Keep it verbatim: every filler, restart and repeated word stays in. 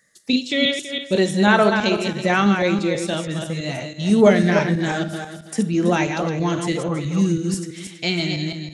features, but it's not okay to downgrade yourself and say that you are not enough to be liked or wanted or used. And